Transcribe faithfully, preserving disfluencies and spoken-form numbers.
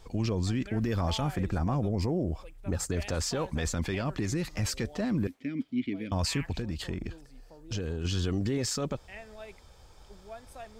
aujourd'hui au Dérangeant. Philippe Lamar, bonjour. Merci de l'invitation. Bien, ça me fait grand plaisir. Est-ce que tu aimes le terme irrévérencieux pour te décrire? Je, j'aime bien ça.